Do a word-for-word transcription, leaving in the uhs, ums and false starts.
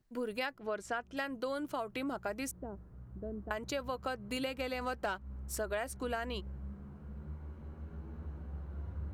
भुरग्याक वर्सांतल्यान दोन फावटीं म्हाका दिसता दंतांचें वखद दिलें गेलें वता सगळ्या स्कुलांनी.